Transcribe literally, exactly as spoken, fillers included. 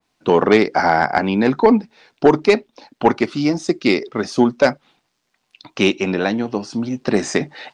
torre a, a Ninel Conde. ¿Por qué? Porque fíjense que resulta que en el año dos mil trece